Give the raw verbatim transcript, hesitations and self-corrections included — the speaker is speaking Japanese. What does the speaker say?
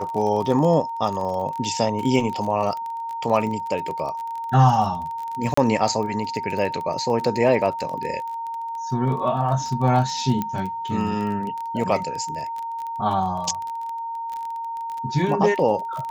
旅行でも、あの、実際に家に泊まら、泊まりに行ったりとか、ああ、日本に遊びに来てくれたりとか、そういった出会いがあったので、それは素晴らしい体う験ーん、良かっだね。たですね。ああ、まあ、あ巡礼と、